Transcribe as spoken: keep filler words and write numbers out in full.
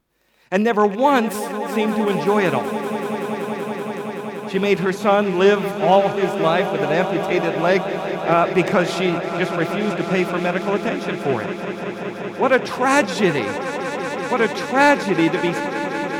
and never once seemed to enjoy it all. She made her son live all his life with an amputated leg uh, because she just refused to pay for medical attention for it. What a tragedy. What a tragedy to be